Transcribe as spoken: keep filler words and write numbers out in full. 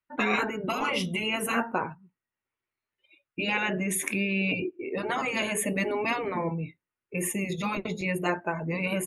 tarde, dois dias à tarde. E ela disse que eu não ia receber no meu nome esses dois dias da tarde, eu ia